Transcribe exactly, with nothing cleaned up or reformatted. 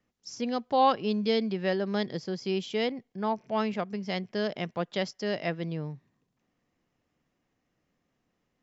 Singapore Indian Development Association Northpoint Shopping Centre and Portchester Avenue